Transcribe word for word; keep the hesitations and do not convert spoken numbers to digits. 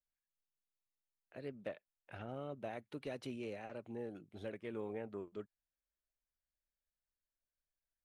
अरे बै... हाँ, बैग तो क्या चाहिए यार, अपने लड़के लोग हैं, दो दो